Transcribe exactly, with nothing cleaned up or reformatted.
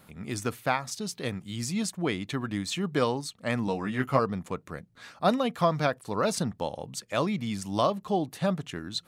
is the fastest and easiest way to reduce your bills and lower your carbon footprint. Unlike compact fluorescent bulbs, L E Ds love cold temperatures,